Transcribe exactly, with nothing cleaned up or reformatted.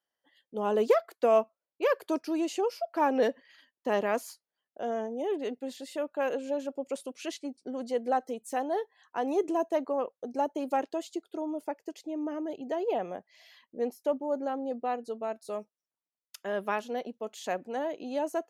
No ale jak to? Jak to? Czuję się oszukany teraz. Nie? Przecież się okaże, że po prostu przyszli ludzie dla tej ceny, a nie dla tego, dla tej wartości, którą my faktycznie mamy i dajemy. Więc to było dla mnie bardzo, bardzo ważne i potrzebne i ja za